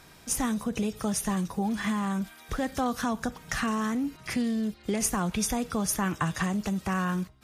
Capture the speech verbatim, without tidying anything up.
สร้างขดเหล็กก่อสร้างโค้งหางเพื่อต่อเข้ากับคานคือและเสาที่ใช้ก่อสร้างอาคารต่างๆ